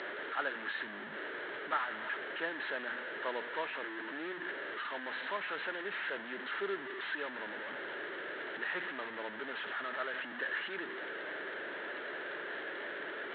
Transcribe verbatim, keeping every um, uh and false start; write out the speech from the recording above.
على المسلمين. بعد كام سنة؟ تلتاشر واثنين خمستاشر سنة لسه بيتفرض صيام رمضان، لحكمة من ربنا سبحانه وتعالى في تأخير